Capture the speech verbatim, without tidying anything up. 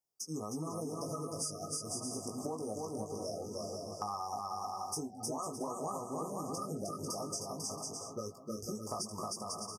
you know, you know, you know, you know, so you get the quarter of it, uh, to one, one, one, one, one, one, like, like, repeat customers.